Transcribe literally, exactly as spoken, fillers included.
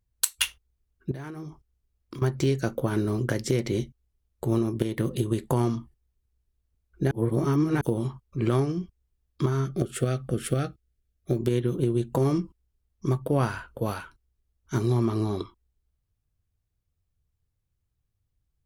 Dano ma tye ka kwano gaceti kun obedo i wi kom oruko amana long ma ocwak ocwak obedo i wi kom makwar kwar angom angom.